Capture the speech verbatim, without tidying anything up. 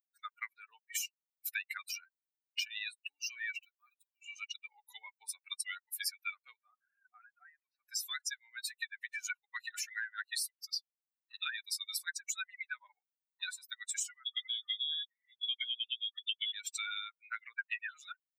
naprawdę robisz w tej kadrze. Czyli jest dużo, jeszcze bardzo dużo rzeczy dookoła poza pracą jako fizjoterapeuta, ale daje to satysfakcję w momencie, kiedy widzisz, że chłopaki osiągają jakiś sukces. Daje to satysfakcję, przynajmniej mi dawało. Ja się z tego cieszyłem. Jeszcze nagrody pieniężne,